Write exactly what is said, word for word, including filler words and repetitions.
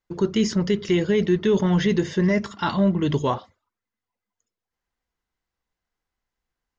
Les côtés sont éclairés de deux rangées de fenêtres à angle droit.